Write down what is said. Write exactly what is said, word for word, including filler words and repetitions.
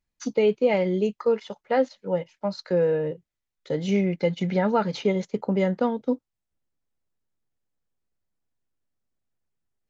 Si tu as été à l'école sur place, ouais, je pense que tu as dû, t'as dû bien voir. Et tu y es resté combien de temps en tout?